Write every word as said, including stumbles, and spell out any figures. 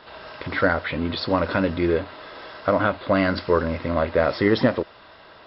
contraption. You just want to kind of do the, I don't have plans for it or anything like that, so you're just going to have to